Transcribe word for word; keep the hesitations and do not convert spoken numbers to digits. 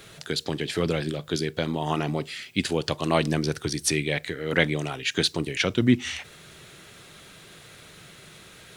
központja, hogy földrajzilag középen van, hanem hogy itt voltak a nagy nemzetközi cégek regionális központjai, stb.